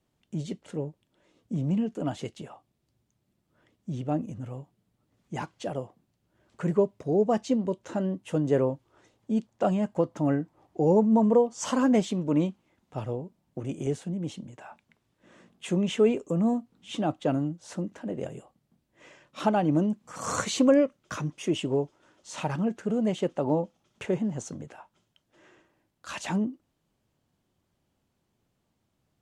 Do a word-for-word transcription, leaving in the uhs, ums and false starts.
이집트로 이민을 떠나셨지요. 이방인으로, 약자로, 그리고 보호받지 못한 존재로 이 땅의 고통을 온몸으로 살아내신 분이 바로 우리 예수님이십니다. 중시의 어느 신학자는 성탄에 대하여 하나님은 크심을 감추시고 사랑을 드러내셨다고 표현했습니다. 가장